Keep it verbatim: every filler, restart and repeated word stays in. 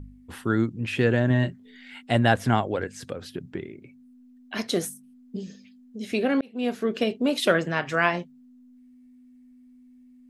fruit and shit in it, and that's not what it's supposed to be. I just, if you're gonna make me a fruitcake, make sure it's not dry.